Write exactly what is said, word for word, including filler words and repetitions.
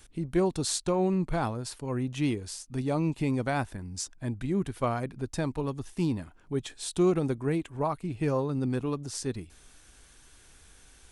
He built a stone palace for Aegeus, the young king of Athens, and beautified the temple of Athena, which stood on the great rocky hill in the middle of the city.